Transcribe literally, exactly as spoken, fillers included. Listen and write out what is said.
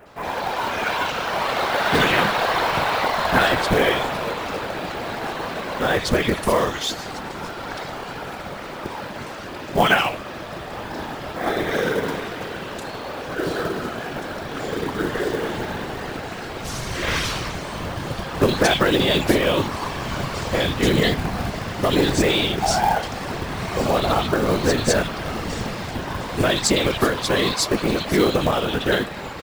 Nice bait. Nice, make it first. One out. Blue Pepper in the infield. And Junior from his Z's. One hopper moves into. Nice game at first base, picking a few of them out of the dirt.